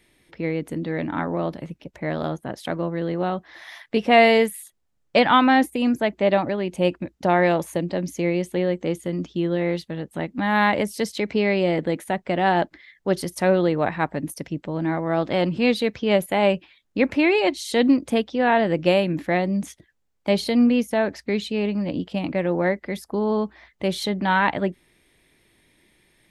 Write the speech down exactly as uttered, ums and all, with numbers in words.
periods endure in our world. I think it parallels that struggle really well, because it almost seems like they don't really take Dariel's symptoms seriously. Like they send healers, but it's like, nah, it's just your period. Like, suck it up, which is totally what happens to people in our world. And here's your P S A. Your period shouldn't take you out of the game, friends. They shouldn't be so excruciating that you can't go to work or school. They should not. Like,